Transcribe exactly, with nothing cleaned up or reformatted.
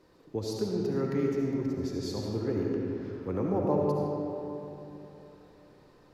was still interrogating witnesses of the rape when a mob out